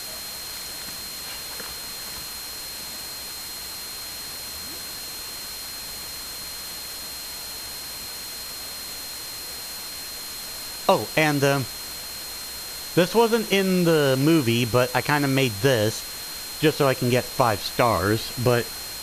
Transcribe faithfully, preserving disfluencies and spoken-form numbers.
Oh, and um, this wasn't in the movie, but I kind of made this just so I can get five stars. But